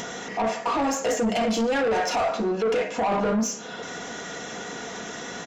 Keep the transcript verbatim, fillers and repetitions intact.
Of course, as an engineer, we are taught to look at problems